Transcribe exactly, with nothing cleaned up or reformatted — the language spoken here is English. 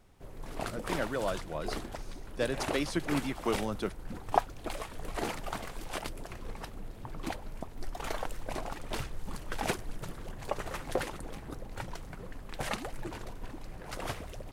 The thing I realized was that it's basically the equivalent of